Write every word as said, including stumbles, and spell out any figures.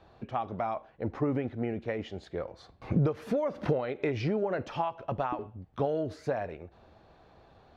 to talk about improving communication skills. The fourth point is you want to talk about goal setting.